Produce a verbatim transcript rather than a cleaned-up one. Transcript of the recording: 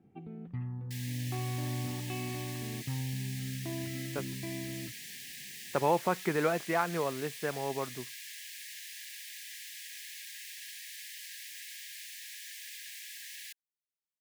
طب طب هو فك دلوقتي يعني ولا لسه زي ما هو برضو؟